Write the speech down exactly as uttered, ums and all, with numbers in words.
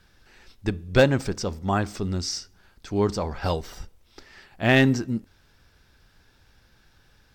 the benefits of mindfulness towards our health. And